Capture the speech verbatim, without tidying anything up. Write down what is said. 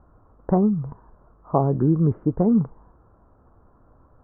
Penger. Har du mye penger?